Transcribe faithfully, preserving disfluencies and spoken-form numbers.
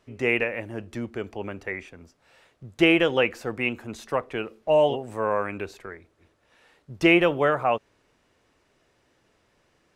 data and Hadoop implementations. Data lakes are being constructed all over our industry. Data warehouse